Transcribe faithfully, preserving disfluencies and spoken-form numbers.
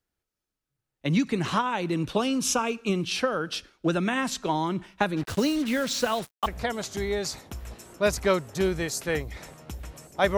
And you can hide in plain sight in church with a mask on, having cleaned yourself. The chemistry is, let's go do this thing.